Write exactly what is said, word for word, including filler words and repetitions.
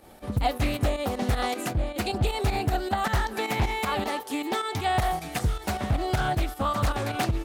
every day and night. You can give me good loving. I like you no good, and all the foreign.